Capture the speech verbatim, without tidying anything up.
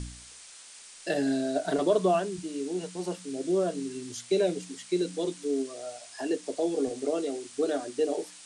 آه، انا برضو عندي وجهة نظر في الموضوع، ان المشكله مش مشكله برضو آه، هل التطور العمراني او البنى عندنا افق